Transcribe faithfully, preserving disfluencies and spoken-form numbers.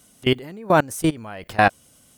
Did anyone see my cat?